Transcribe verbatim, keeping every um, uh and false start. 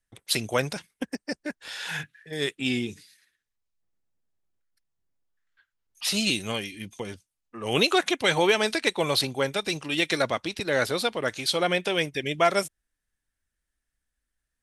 cincuenta. Eh, y sí, no, y, y, pues lo único es que pues obviamente que con los cincuenta te incluye que la papita y la gaseosa, pero aquí solamente veinte mil barras.